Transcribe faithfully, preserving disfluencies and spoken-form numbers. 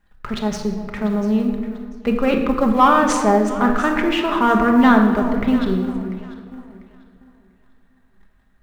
protested Tourmaline. The Great Book of Laws says our country shall harbor none but the Pinky.